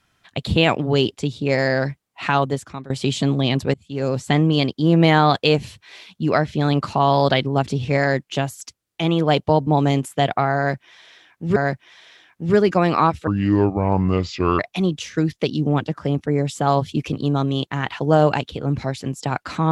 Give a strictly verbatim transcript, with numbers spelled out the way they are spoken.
I can't wait to hear how this conversation lands with you. Send me an email if you are feeling called. I'd love to hear just any light bulb moments that are re- really going off for you around this, or any truth that you want to claim for yourself. You can email me at hello at caitlin parsons dot com.